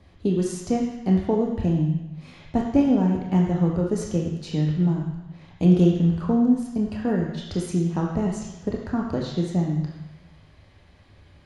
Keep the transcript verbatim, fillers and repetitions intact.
He was stiff and full of pain, but daylight and the hope of escape cheered him up, and gave him coolness and courage to see how best he could accomplish his end.